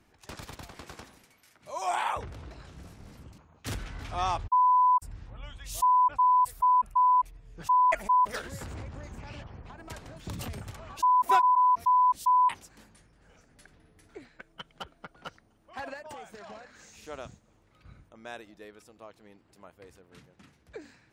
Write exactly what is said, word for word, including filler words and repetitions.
Oh! Ah, oh, we're losing shit. Shit. How did my pistol take? Fuck. Shit. How did that taste there, bud? Shut up. I'm mad at you, Davis. Don't talk to me to my face ever again.